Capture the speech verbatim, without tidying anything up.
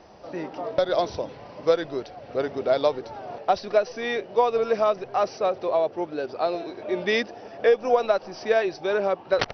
Very awesome, very good, very good. I love it. As you can see, God really has the answer to our problems, and indeed, everyone that is here is very happy that